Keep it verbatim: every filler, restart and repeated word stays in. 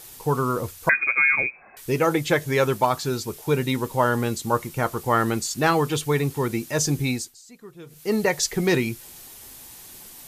quarter of profit. They'd already checked the other boxes, liquidity requirements, market cap requirements. Now we're just waiting for the S and P's secretive index committee